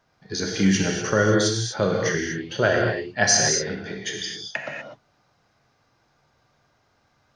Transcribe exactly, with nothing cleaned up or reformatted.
is a fusion of prose, poetry, play, essay, and pictures.